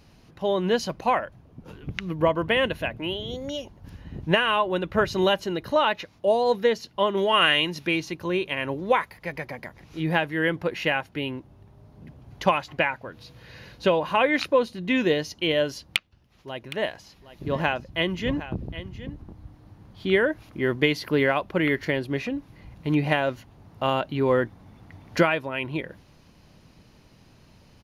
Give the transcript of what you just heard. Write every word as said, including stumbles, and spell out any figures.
pulling this apart, the rubber band effect. Now, when the person lets in the clutch, all this unwinds basically, and whack, you have your input shaft being tossed backwards. So how you're supposed to do this is like this. Like You'll this. have engine, You'll have engine here, your basically your output of your transmission, and you have uh, your drive line here.